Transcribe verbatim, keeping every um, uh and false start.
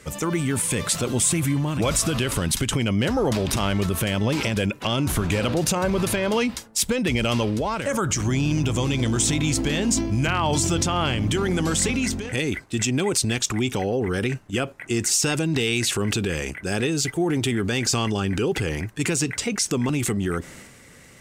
A thirty-year fix that will save you money. What's the difference between a memorable time with the family and an unforgettable time with the family? Spending it on the water. Ever dreamed of owning a Mercedes-Benz? Now's the time during the Mercedes-Benz. Hey, did you know it's next week already? Yep, it's seven days from today. That is, according to your bank's online bill paying, because it takes the money from your